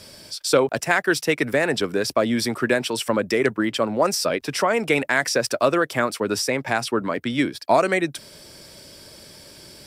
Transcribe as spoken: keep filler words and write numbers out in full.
So attackers take advantage of this by using credentials from a data breach on one site to try and gain access to other accounts where the same password might be used. Automated